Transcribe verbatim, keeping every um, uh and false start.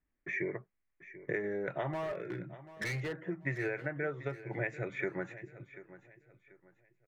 Yaşıyorum. Ee, ama e, güncel Türk dizilerinden biraz uzak durmaya çalışıyorum açıkçası.